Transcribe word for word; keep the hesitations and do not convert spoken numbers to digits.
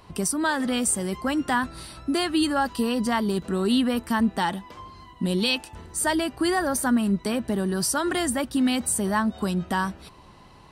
que su madre se dé cuenta debido a que ella le prohíbe cantar. Melek sale cuidadosamente, pero los hombres de Quimet se dan cuenta